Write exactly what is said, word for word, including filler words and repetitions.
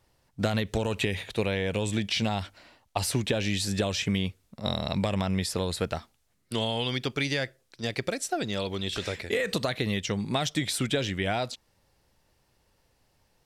danej porote, ktorá je rozličná a súťažíš s ďalšími uh, barmanmi z celého sveta. No, ono mi to príde ako nejaké predstavenie alebo niečo také. Je to také niečo. Máš tých súťaží viac.